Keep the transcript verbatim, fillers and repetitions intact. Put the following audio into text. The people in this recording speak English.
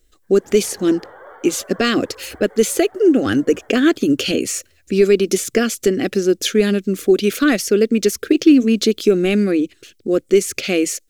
what this one is about. But the second one, the Guardian case, we already discussed in episode three hundred forty-five. So let me just quickly rejig your memory what this case